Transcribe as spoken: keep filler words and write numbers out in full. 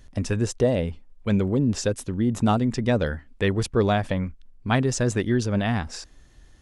And to this day, when the wind sets the reeds nodding together, they whisper laughing, "Midas has the ears of an ass."